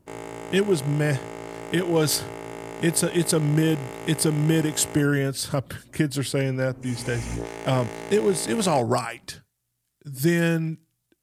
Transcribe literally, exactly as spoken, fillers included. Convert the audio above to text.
it was meh. It was, it's a, it's a mid, it's a mid experience. Kids are saying that these days. Um, it was, it was all right. Then